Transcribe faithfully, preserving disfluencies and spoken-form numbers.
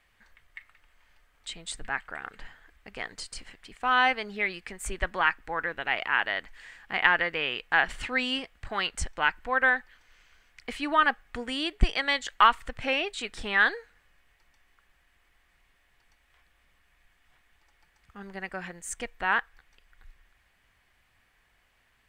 change the background again to two fifty-five, and here you can see the black border that I added. I added a, a three point black border. If you want to bleed the image off the page, you can. I'm going to go ahead and skip that.